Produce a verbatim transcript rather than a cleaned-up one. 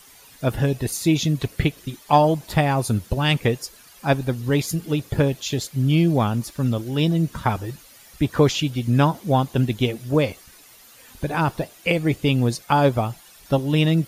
of her decision to pick the old towels and blankets over the recently purchased new ones from the linen cupboard because she did not want them to get wet. But after everything was over, the linen